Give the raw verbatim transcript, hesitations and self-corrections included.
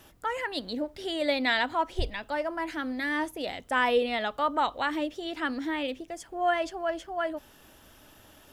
ก้อยทำอย่างนี้ทุกทีเลยนะแล้วพอผิดนะก้อยก็มาทำหน้าเสียใจเนี่ยแล้วก็บอกว่าให้พี่ทำให้พี่ก็ช่วยช่วยช่วยทุก